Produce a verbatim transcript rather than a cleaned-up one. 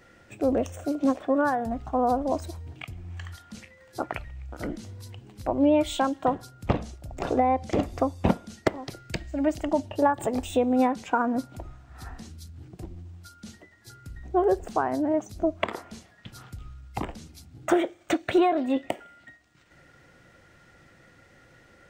Tu jest naturalny kolor włosów. Dobra. Pomieszam to. Lepiej to. O, zrobię z tego placek ziemniaczany. No więc fajne jest to. To, to pierdzi.